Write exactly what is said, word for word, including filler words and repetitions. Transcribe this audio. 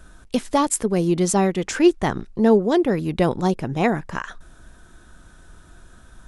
If that's the way you desire to treat them, no wonder you don't like America.